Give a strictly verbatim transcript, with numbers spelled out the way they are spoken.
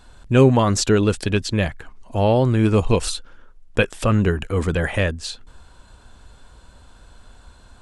No monster lifted its neck. All knew the hoofs that thundered over their heads.